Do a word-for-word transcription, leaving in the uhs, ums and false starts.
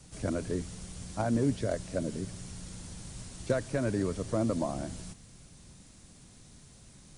Kennedy. I knew Jack Kennedy. Jack Kennedy was a friend of mine.